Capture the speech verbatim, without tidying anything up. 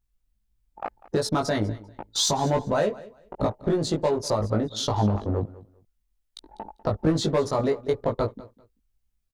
त्यसमा चाहिँ सहमत भए र प्रिन्सिपल सर पनि सहमत हुनु। तर प्रिन्सिपल सरले एकपटक